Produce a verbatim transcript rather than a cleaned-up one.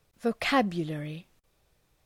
Vocabulary.